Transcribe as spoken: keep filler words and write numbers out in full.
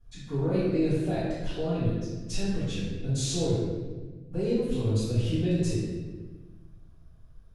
to greatly affect climate, temperature, and soil. They influence the humidity,